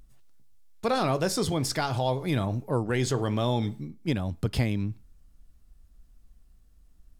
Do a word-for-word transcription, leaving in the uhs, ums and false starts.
But I don't know. This is when Scott Hall, you know, or Razor Ramon, you know, became